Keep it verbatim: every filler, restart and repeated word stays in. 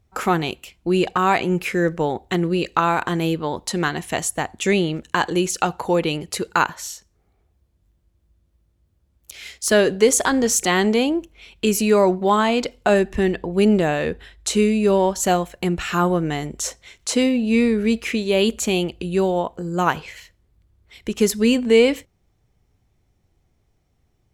chronic, we are incurable, and we are unable to manifest that dream, at least according to us. So this understanding is your wide open window to your self-empowerment, to you recreating your life. Because we live